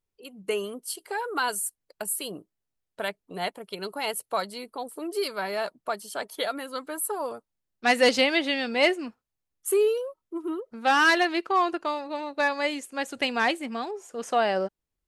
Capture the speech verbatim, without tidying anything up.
idêntica, mas assim, para, né, para quem não conhece, pode confundir, vai, pode achar que é a mesma pessoa. Mas é gêmeo, gêmeo mesmo? Sim. Uhum. Vale, me conta como, como, como é isso. Mas tu tem mais irmãos ou só ela?